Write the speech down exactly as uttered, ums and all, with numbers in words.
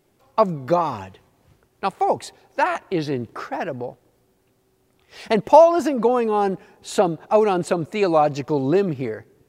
of God. Now, folks, that is incredible. And Paul isn't going on some, out on some theological limb here.